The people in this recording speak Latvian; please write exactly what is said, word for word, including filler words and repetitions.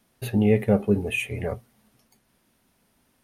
Es viņu iekāpu lidmašīnā.